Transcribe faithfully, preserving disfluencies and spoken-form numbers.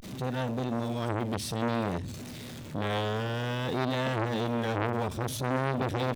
افترى بالمواهب السنية لا إله إلا هو خصنا بخير